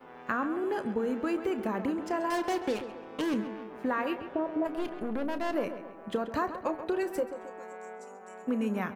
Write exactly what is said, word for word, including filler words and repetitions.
ᱟᱢ ᱱᱩᱱᱟᱹᱜ ᱵᱟᱹᱭ ᱵᱟᱹᱭᱛᱮ ᱜᱟᱹᱰᱤᱢ ᱪᱟᱞᱟᱣ ᱮᱫᱟ ᱡᱮ ᱤᱧ ᱯᱷᱞᱟᱭᱤᱴ ᱥᱟᱵ ᱞᱟᱹᱜᱤᱫ ᱩᱰᱟᱹᱱᱟᱰᱟ ᱨᱮ ᱡᱚᱛᱷᱟᱛ ᱚᱠᱛᱚ ᱨᱮ ᱥᱮᱴᱮᱨ ᱢᱤᱱᱟᱹᱧᱟ।